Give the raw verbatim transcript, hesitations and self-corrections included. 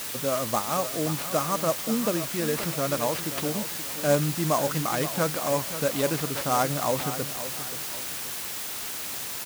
war, und da hat er unglaublich viele Lessons rausgezogen, ähm, die man auch im Alltag auf der Erde sozusagen außerhalb der